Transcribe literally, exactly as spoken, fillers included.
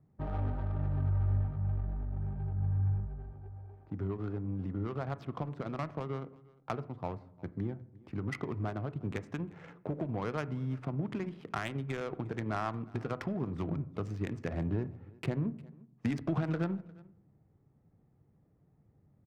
Liebe Hörerinnen, liebe Hörer, herzlich willkommen zu einer neuen Folge Alles muss raus mit mir, Thilo Mischke, und meiner heutigen Gästin, Coco Meurer, die vermutlich einige unter dem Namen Literaturensohn, das ist ihr Insta-Handle, kennen. Sie ist Buchhändlerin,